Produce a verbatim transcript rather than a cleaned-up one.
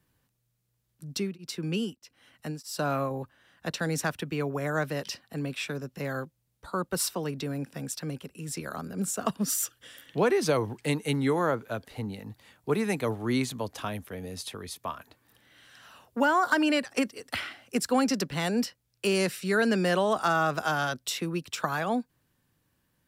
duty to meet. And so attorneys have to be aware of it and make sure that they are purposefully doing things to make it easier on themselves. What is a, in, in your opinion, what do you think a reasonable time frame is to respond? Well, I mean, it, it, it it's going to depend. If you're in the middle of a two-week trial,